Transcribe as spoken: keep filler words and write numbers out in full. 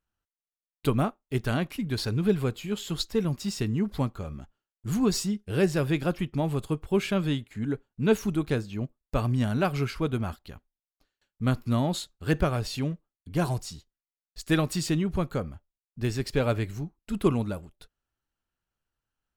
Thomas est à un clic de sa nouvelle voiture sur stellantis et new point com. Vous aussi, réservez gratuitement votre prochain véhicule, neuf ou d'occasion, parmi un large choix de marques. Maintenance, réparation, garantie. stellantis et new point com. Des experts avec vous tout au long de la route.